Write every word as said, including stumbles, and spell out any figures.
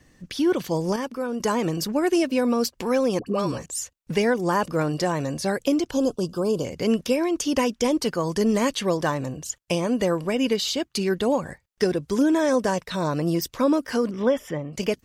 Beautiful lab-grown diamonds worthy of your most brilliant moments. Their lab-grown diamonds are independently graded and guaranteed identical to natural diamonds. And they're ready to ship to your door. Go to Blue Nile dot com and use promo code LISTEN to get